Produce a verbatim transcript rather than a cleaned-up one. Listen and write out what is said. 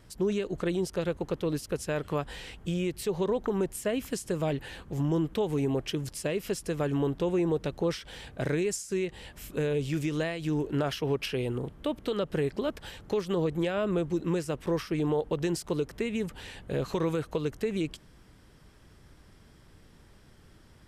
Існує Українська греко-католицька церква, і цього року ми цей фестиваль вмонтовуємо, чи в цей фестиваль вмонтовуємо також риси ювілею нашого чину. Тобто, наприклад, кожного дня ми, ми запрошуємо один з колективів, хорових колективів, які